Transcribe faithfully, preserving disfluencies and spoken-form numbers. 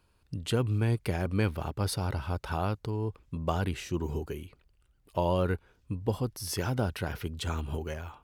जब मैं कैब में वापस आ रहा था तो बारिश शुरू हो गई और बहुत ज़्यादा ट्रैफ़िक जाम हो गया।